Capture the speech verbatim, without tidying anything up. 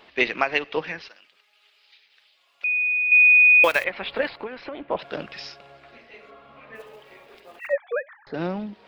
Veja, mas aí eu estou rezando. Agora, essas três coisas são importantes. São